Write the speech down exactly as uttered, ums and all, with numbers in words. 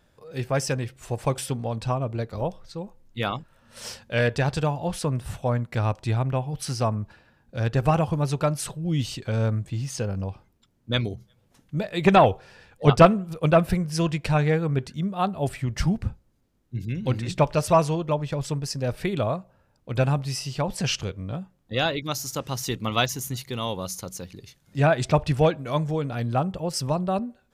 ich weiß ja nicht, verfolgst du Montana Black auch so? Ja. Äh, der hatte doch auch so einen Freund gehabt, die haben doch auch zusammen, äh, der war doch immer so ganz ruhig, ähm, wie hieß der denn noch? Memo. Me genau. Und, ja. dann, und dann fing so die Karriere mit ihm an auf YouTube. Mhm, und ich glaube, das war so, glaube ich, auch so ein bisschen der Fehler. Und dann haben die sich auch zerstritten, ne? Ja, irgendwas ist da passiert. Man weiß jetzt nicht genau, was tatsächlich. Ja, ich glaube, die wollten irgendwo in ein Land auswandern.